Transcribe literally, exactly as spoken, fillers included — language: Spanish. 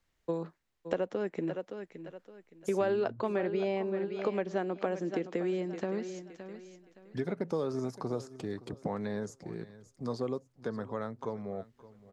Trato de que no. Trato de que no. Igual comer bien, comer sano para sentirte bien, ¿sabes? Yo creo que todas esas cosas que, que pones, que no solo te mejoran como